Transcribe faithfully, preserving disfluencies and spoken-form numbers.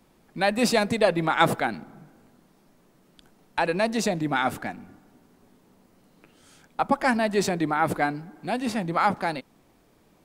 Najis yang tidak dimaafkan. Ada najis yang dimaafkan. Apakah najis yang dimaafkan? Najis yang dimaafkan